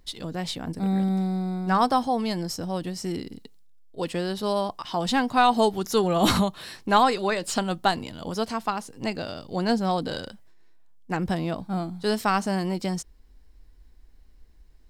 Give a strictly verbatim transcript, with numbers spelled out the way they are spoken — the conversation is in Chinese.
有在喜欢这个人、嗯、然后到后面的时候就是我觉得说好像快要 hold 不住了然后我也撑了半年了。我说他发生那个我那时候的男朋友、嗯、就是发生了那件事